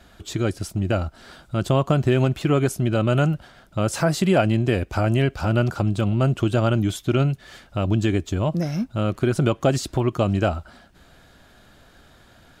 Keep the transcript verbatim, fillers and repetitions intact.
조치가 있었습니다. 어, 정확한 대응은 필요하겠습니다만은 어, 사실이 아닌데 반일 반한 감정만 조장하는 뉴스들은 어, 문제겠죠. 네. 어, 그래서 몇 가지 짚어볼까 합니다.